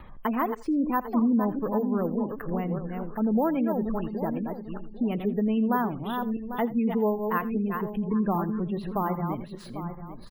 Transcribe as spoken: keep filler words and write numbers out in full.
I hadn't seen Captain Nemo for over a week when, on the morning of the twenty-seventh, he entered the main lounge, as usual, acting as if he'd been gone for just five minutes.